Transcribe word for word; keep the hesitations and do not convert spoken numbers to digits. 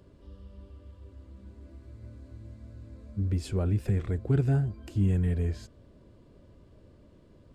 Visualiza y recuerda quién eres.